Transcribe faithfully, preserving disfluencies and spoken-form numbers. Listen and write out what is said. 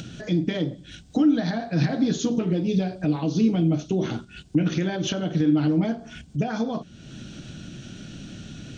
إنتاج كل هذه السوق الجديدة العظيمة المفتوحة من خلال شبكة المعلومات، ده هو